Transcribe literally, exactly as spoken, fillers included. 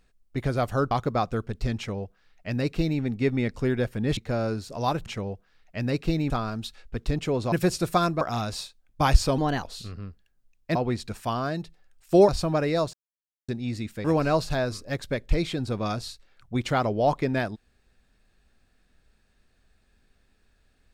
because I've heard talk about their potential, and they can't even give me a clear definition because a lot of potential, and they can't even times potential is, if it's defined by us, by someone else, mm-hmm. and always defined for somebody else, it's an easy fix. Everyone else has expectations of us. We try to walk in that